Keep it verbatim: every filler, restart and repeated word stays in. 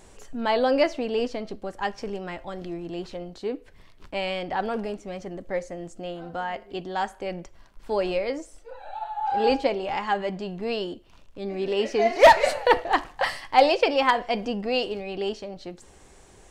My longest relationship was actually my only relationship, and I'm not going to mention the person's name, but it lasted four years. Literally, I have a degree in relationships. I literally have a degree in relationships.